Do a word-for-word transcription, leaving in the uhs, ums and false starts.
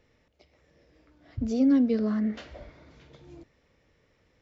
дина билан